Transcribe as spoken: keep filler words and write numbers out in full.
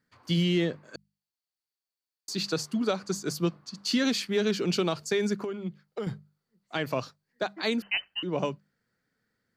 die sich, dass du sagtest, es wird tierisch schwierig und schon nach zehn Sekunden äh, einfach. Da einfach überhaupt.